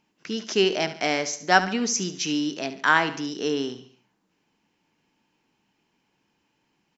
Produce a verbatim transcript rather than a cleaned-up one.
P K M S W C G and I D A